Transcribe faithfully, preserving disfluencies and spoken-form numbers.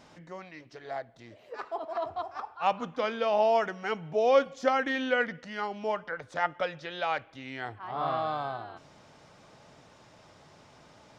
क्यों नहीं चलाती? अब तो लाहौर में बहुत सारी लड़कियां मोटरसाइकिल चलाती हैं। हाँ।